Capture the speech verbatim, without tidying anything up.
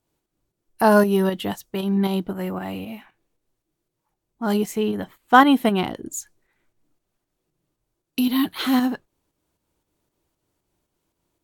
Oh, you were just being neighborly, were you? Well, you see, the funny thing is, you don't have